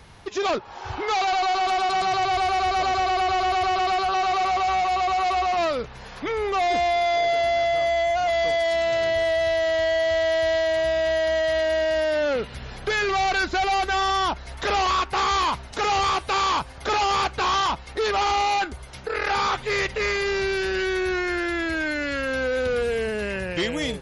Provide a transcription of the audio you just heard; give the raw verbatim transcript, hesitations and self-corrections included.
Gol! Del Barcelona, croata, croata, croata, Ivan Rakitic.